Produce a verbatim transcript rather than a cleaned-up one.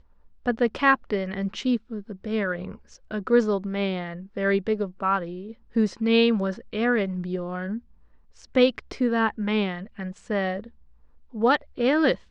But the captain and chief of the Barings, a grizzled man, very big of body, whose name was Arinbjorn, spake to that man and said, "What aileth